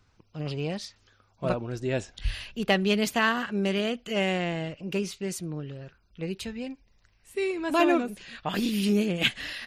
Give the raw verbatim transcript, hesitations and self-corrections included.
Buenos días. Hola, buenos días. Y también está Meret eh, Geisbes-Müller. ¿Lo he dicho bien? Sí, más bueno, o menos. Ay,